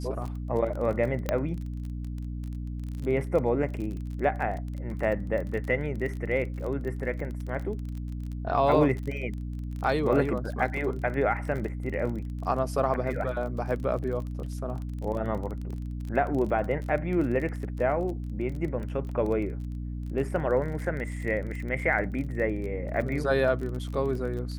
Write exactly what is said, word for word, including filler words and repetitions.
صراحه هو هو جامد قوي بيسطا. بقول لك ايه، لا انت ده, ده تاني ديستراك. اول ديستراك انت سمعته؟ اه اول اتنين. ايوه ايوه ابيو ابيو احسن بكتير قوي. انا الصراحه بحب أحسن. بحب ابيو اكتر الصراحه. وانا برضو. لا وبعدين ابيو الليركس بتاعه بيدي بنشاط قويه. لسه مروان موسى مش مش ماشي على البيت زي ابيو زي ابيو مش قوي زيه.